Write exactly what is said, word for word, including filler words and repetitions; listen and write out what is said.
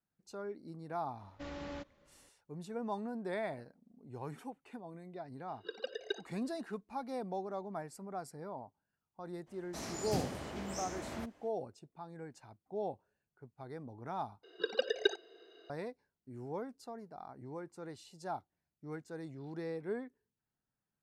절이니라. 음식을 먹는데 여유롭게 먹는 게 아니라 굉장히 급하게 먹으라고 말씀을 하세요. 허리에 띠를 띠고 신발을 신고 지팡이를 잡고 급하게 먹으라. 유월절이다. 유월절의 시작, 유월절의 유래를